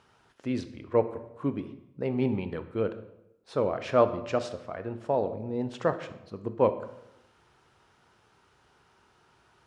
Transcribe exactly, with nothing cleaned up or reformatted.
Thisbe, Rokro, Hubi, they mean me no good, so I shall be justified in following the instructions of the book.